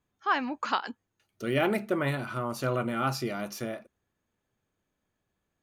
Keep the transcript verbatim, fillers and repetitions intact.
Hae mukaan. Tuo jännittäminenhän on sellainen asia, että se